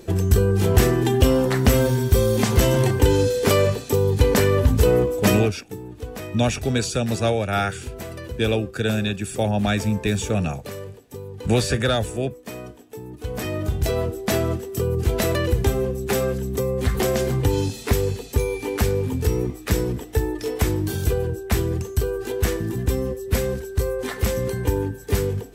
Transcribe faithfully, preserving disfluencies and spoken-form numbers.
Conosco, nós começamos a orar pela Ucrânia de forma mais intencional. Você gravou